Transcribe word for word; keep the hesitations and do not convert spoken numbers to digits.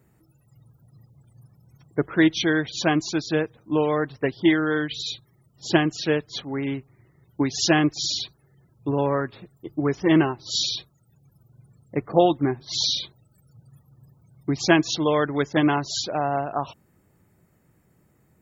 The preacher senses it, Lord. The hearers sense it. We, we sense, Lord, within us a coldness. We sense, Lord, within us uh, a